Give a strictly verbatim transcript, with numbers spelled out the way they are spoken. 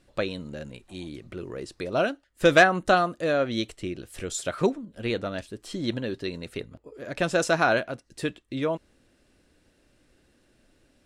stoppa in den i, i Blu-ray-spelaren. Förväntan övergick till frustration redan efter tio minuter in i filmen. Jag kan säga så här att John